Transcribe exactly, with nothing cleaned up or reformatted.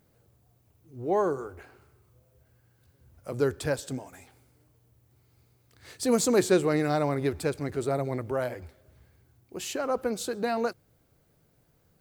word of their testimony. See, when somebody says, well, you know, I don't want to give a testimony because I don't want to brag. Well, shut up and sit down. Let